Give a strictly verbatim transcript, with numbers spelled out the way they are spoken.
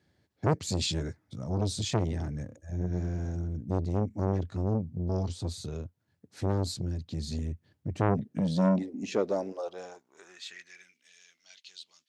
Hepsi işleri. Orası şey yani eee, ne diyeyim Amerika'nın borsası, finans merkezi, bütün zengin iş adamları, eee, şeylerin eee, merkez